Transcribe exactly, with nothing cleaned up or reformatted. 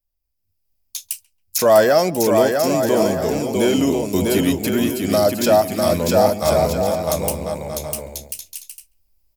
Triangle ndụ ndụ n'elu okirikiri na-acha anụnụ anụnụ.